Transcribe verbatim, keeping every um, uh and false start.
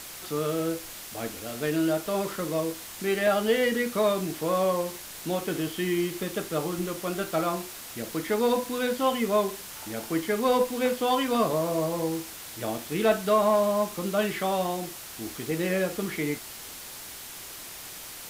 Maille de la veine la ton cheval, mais l'air n'est comme fort. Monte dessus, faites par une de pointe de talent. Y'a pas de chevaux pour les son rivaux, y'a pas de chevaux pour les son rivaux. Y'a un tri là-dedans, comme dans les chambres, ou que des l'air comme chez les